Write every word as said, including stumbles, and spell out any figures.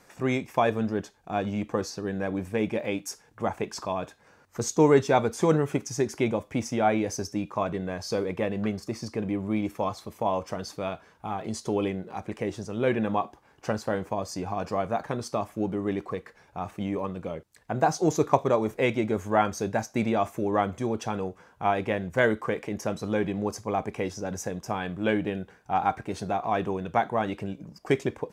three five hundred uh, U processor in there with Vega eight graphics card. For storage, you have a two hundred fifty-six gig of PCIe S S D card in there. So again, it means this is going to be really fast for file transfer, uh, installing applications and loading them up, transferring files to your hard drive. That kind of stuff will be really quick uh, for you on the go. And that's also coupled up with eight gig of RAM. So that's D D R four RAM dual channel. Uh, again, very quick in terms of loading multiple applications at the same time, loading uh, applications that idle in the background. You can quickly put